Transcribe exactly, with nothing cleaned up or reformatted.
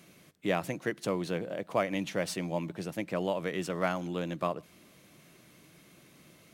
Yeah, I think crypto is a, a quite an interesting one because I think a lot of it is around learning about the